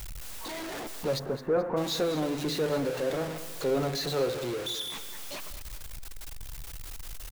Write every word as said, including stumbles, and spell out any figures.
L'estació consta d'un edifici arran de terra que dóna accés a les vies.